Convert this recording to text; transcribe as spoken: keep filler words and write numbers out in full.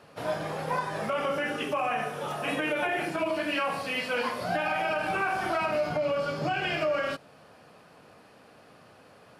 Number fifty-five, he's been the biggest talk in the off-season. Can I get a massive round of applause and plenty of noise?